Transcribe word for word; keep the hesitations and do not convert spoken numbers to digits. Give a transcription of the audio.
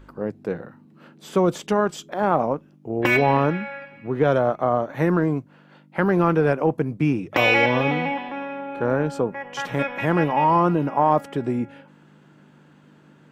right there. So it starts out one. We got a uh, hammering, hammering onto that open B. A one. Okay, so just ha hammering on and off to the